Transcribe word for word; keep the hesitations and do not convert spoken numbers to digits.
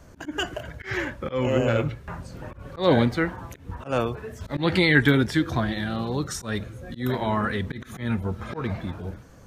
Oh man. Hello, Winter. Hello. I'm looking at your Dota two client, and it looks like you are a big fan of reporting people.